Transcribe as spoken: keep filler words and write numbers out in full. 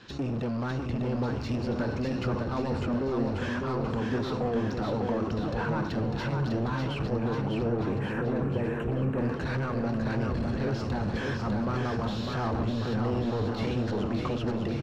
In the mighty name of Jesus, that let your power flow out of this altar, oh God, to touch and change lives for your glory. Let the kingdom come and manifest among ourselves in the name of Jesus, because we